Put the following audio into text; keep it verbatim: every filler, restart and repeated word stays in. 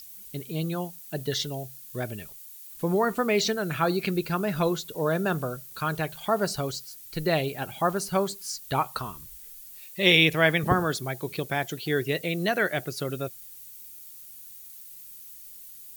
in annual additional revenue. For more information on how you can become a host or a member, contact Harvest Hosts today at harvest hosts dot com. Hey, Thriving Farmers, Michael Kilpatrick here with yet another episode of the